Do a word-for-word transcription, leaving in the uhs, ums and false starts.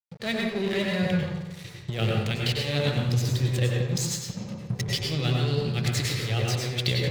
Danke für die Einladung. Ja, danke, dass du dir Zeit nimmst. Der Klimawandel mag sich von Jahr zu Jahr verstärken.